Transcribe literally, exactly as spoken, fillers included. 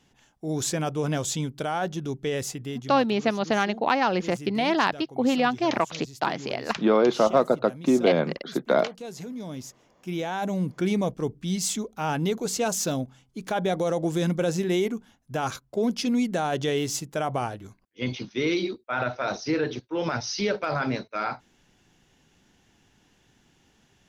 toimii semmoisena niin kuin ajallisesti. Ne elää pikkuhiljaa kerroksittain siellä. Joo, ei saa hakata kiveen sitä. Criaram um clima propício à negociação e cabe agora ao governo brasileiro dar continuidade a esse trabalho. A gente veio para fazer a diplomacia parlamentar.